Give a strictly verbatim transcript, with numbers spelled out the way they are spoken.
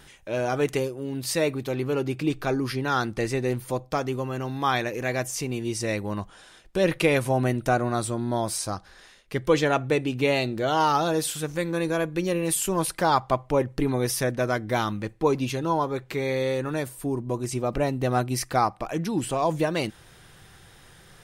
eh, avete un seguito a livello di click allucinante, siete infottati come non mai, i ragazzini vi seguono. Perché fomentare una sommossa? Che poi c'era Baby Gang, ah adesso se vengono i carabinieri nessuno scappa, poi è il primo che si è dato a gambe, e poi dice no ma perché non è furbo chi si fa prendere ma chi scappa. È giusto, ovviamente.